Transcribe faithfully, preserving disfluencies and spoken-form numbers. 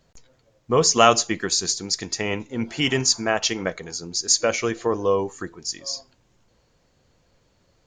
Most loudspeaker systems contain impedance matching mechanisms, especially for low frequencies.